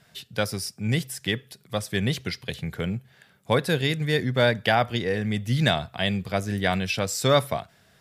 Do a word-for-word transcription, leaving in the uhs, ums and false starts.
dass es nichts gibt, was wir nicht besprechen können. Heute reden wir über Gabriel Medina, ein brasilianischer Surfer.